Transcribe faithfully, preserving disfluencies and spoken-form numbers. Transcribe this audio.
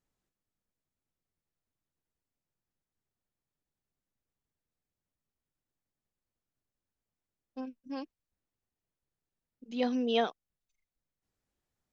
Ujú. Dios mío.